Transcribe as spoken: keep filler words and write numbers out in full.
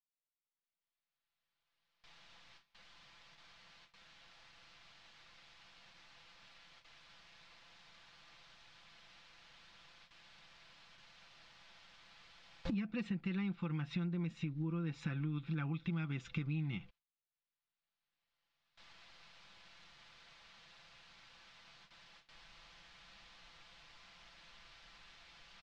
Ya presenté la información de mi seguro de salud la última vez que vine.